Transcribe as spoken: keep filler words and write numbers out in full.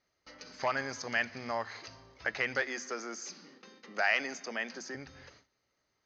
von den Instrumenten noch erkennbar ist, dass es Weininstrumente sind.